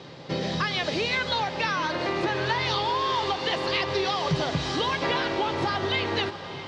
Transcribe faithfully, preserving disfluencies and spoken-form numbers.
I am here, Lord God, to lay all of this at the altar. Lord God, once I lay this